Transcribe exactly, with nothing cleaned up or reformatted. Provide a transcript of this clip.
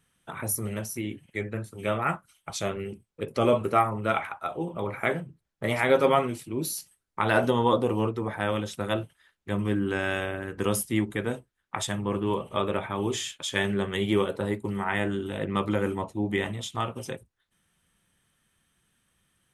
احسن من نفسي جدا في الجامعه عشان الطلب بتاعهم ده احققه اول حاجه. تاني حاجه طبعا الفلوس، على قد ما بقدر برضو بحاول اشتغل جنب ال- دراستي وكده، عشان برضو اقدر احوش عشان لما يجي وقتها يكون معايا المبلغ المطلوب يعني عشان اعرف اسافر.